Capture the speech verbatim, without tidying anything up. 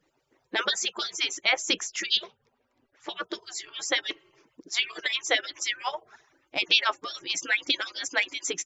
Number sequence is S six three four two zero seven zero nine seven zero and date of birth is nineteen August nineteen sixty.